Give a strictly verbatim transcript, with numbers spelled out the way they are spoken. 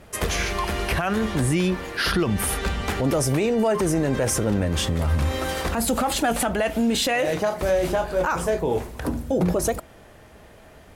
Kann sie Schlumpf? Und aus wem wollte sie einen besseren Menschen machen? Hast du Kopfschmerztabletten, Michelle? Äh, ich hab, äh, ich hab äh, Prosecco. Oh, Prosecco.